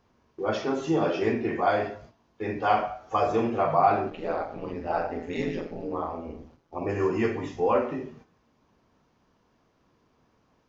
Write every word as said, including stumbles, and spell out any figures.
Eu acho que é assim, ó, a gente vai tentar fazer um trabalho que a comunidade veja como uma, um, uma melhoria para o esporte.